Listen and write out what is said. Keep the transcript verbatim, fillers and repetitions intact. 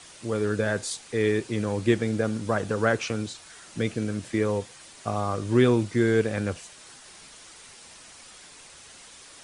whether that's, uh, you know, giving them right directions, making them feel uh, real good and